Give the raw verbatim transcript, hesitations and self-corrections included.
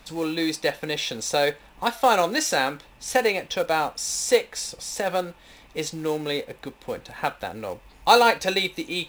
will lose definition. So I find on this amp, setting it to about six or seven is normally a good point to have that knob. I like to leave the E